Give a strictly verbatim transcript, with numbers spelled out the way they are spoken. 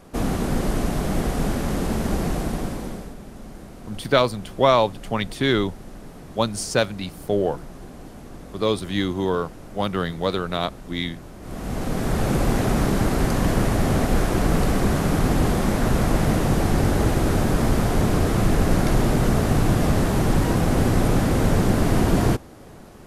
From two thousand twelve to twenty-two, one seventy-four. For those of you who are wondering whether or not we